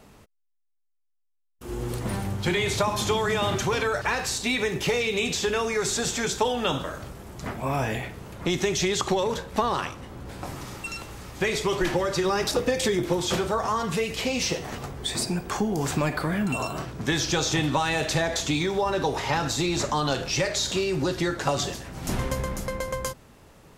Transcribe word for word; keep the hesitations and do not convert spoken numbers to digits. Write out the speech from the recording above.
Today's top story on Twitter, at Stephen K needs to know your sister's phone number. Why? He thinks she's, quote, fine. Facebook reports he likes the picture you posted of her on vacation. She's in the pool with my grandma. This just in via text. Do you want to go halvesies on a jet ski with your cousin?